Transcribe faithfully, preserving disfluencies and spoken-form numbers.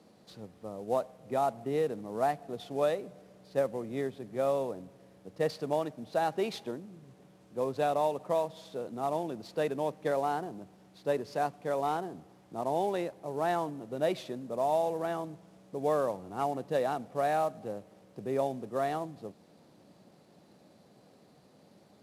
of uh, what God did in a miraculous way several years ago, and the testimony from Southeastern goes out all across uh, not only the state of North Carolina and the state of South Carolina, and not only around the nation, but all around the world. And I want to tell you, I'm proud uh, to be on the grounds of